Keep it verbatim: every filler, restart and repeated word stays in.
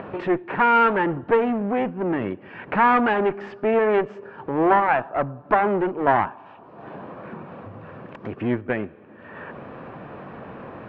to come and be with me. Come and experience life, abundant life. If you've been